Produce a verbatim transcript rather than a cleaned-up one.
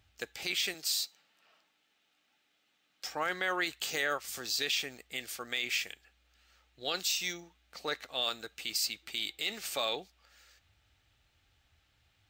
the patient's primary care physician information. Once you click on the P C P info,